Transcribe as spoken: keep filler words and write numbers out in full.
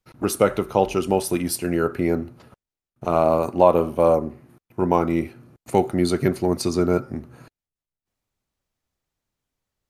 respective cultures, mostly Eastern European. Uh, a lot of um, Romani folk music influences in it. And